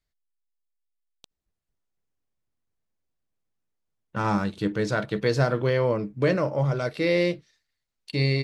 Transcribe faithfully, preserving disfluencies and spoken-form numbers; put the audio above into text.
Ay, qué pesar, qué pesar, huevón. Bueno, ojalá que,